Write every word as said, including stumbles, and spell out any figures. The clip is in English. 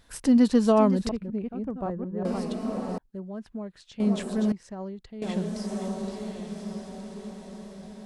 extended his arm and taking the other by the wrist. They once more exchanged friendly salutations.